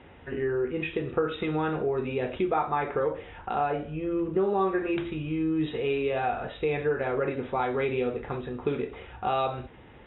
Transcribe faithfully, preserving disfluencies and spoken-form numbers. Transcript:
If you're interested in purchasing one, or the uh, Cubot Micro, uh, you no longer need to use a, uh, a standard uh, ready-to-fly radio that comes included. Um,